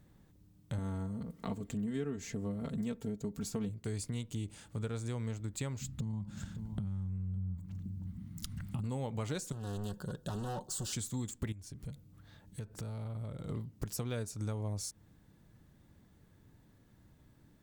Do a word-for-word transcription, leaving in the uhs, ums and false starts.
А вот у неверующего нету этого представления. То есть некий водораздел между тем, что эм, оно божественное некое, оно существует в принципе. Это представляется для вас